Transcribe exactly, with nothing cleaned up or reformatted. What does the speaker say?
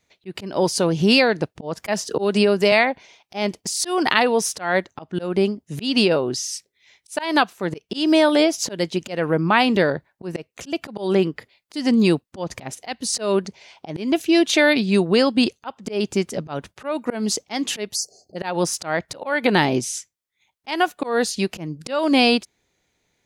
You can also hear the podcast audio there, and soon I will start uploading videos. Sign up for the email list so that you get a reminder with a clickable link to the new podcast episode. And in the future, you will be updated about programs and trips that I will start to organize. And of course, you can donate